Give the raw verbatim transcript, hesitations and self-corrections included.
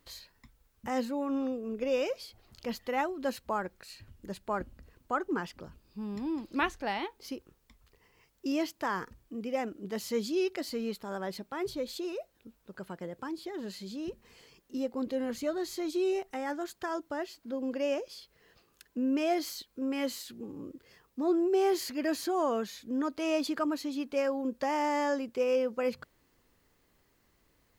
és un greix que es treu dels porcs, del porc, porc mascle. Mm, mascle, eh? Sí. I està, direm, de sagí, que sagí està davall la panxa, així, el que fa aquella panxa és el sagí, i a continuació del sagí hi ha dos talpes d'un greix més, més, molt més grassós. No té, així com a sagí té un tel i té... Pareix...